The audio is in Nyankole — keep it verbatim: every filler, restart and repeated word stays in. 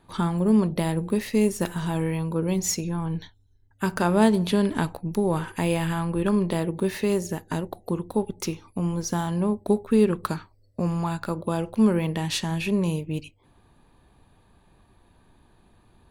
kuhangura omudaara gw'efeeza aha rurengo rw'ensi yoona. Akabaari John Akbuah ayahangwire omudaara gw'efeeza arikuguruka obuti omu muzaano gw'okwiruka omu mwaka gwa rukumi rwenda nshanju n'ebiri.